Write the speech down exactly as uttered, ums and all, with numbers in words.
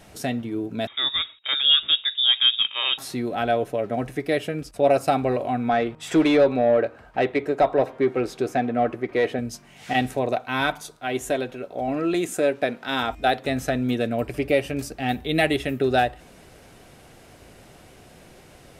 send you messages. You allow for notifications. For example, on my studio mode, I pick a couple of people to send notifications, and for the apps, I selected only certain app that can send me the notifications. And in addition to that,